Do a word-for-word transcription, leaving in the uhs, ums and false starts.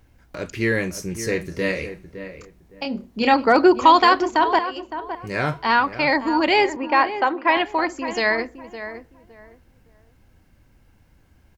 appearance and save the day. And, you know, Grogu you called know, Grogu out to somebody. Out to somebody. Yeah. I don't yeah. care who it is. We got some kind of Force user.